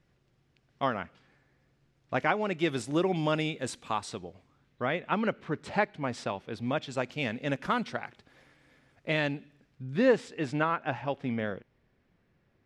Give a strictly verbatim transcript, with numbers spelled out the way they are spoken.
aren't I? Like, I want to give as little money as possible, right? I'm going to protect myself as much as I can in a contract. And this is not a healthy marriage.